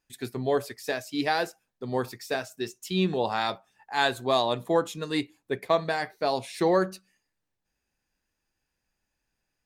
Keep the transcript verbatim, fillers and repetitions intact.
because the more success he has, the more success this team will have as well. Unfortunately, the comeback fell short.